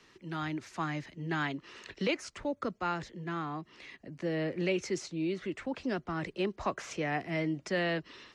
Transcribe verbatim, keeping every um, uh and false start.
nine five nine. Let's talk about now the latest news. We're talking about Mpox here, and uh,